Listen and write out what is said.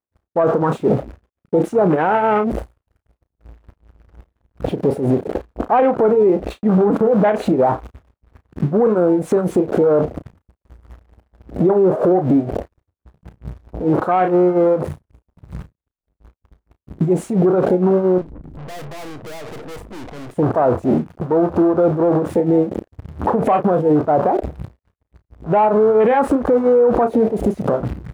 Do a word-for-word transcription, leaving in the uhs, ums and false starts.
porta-machê. Conhecia mesmo. Tipo, vocês viram. Aí eu poderia, vou dar tirar. Bună sense că e un hobby în care e sigură că nu dau bani pe alte prostii, cum sunt alții. Băutură, droguri, femei, cum fac majoritatea. Dar reasă că e o pasiune costisitoare.